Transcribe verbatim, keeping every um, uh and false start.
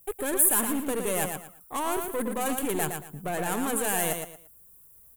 کل ساحل پر گیا اور فٹ بال کھیلا، بڑا مزہ آیا۔